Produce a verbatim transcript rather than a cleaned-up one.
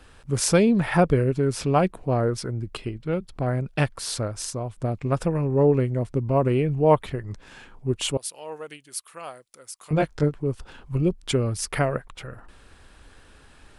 The same habit is likewise indicated by an excess of that lateral rolling of the body in walking, which was already described as connected with voluptuous character.